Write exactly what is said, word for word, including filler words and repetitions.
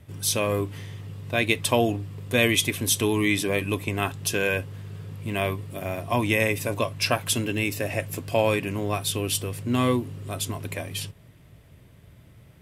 So they get told various different stories about looking at, uh, you know, uh, oh yeah, if they've got tracks underneath, they're het for pied and all that sort of stuff. No, that's not the case.